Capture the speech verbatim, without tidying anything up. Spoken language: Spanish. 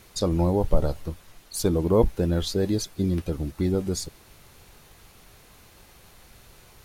Gracias al nuevo aparato, se logró obtener series ininterrumpidas de sonido.